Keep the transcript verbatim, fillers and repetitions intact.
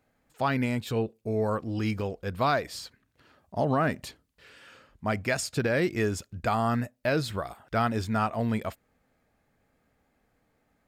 financial or legal advice. All right. My guest today is Don Ezra. Don is not only a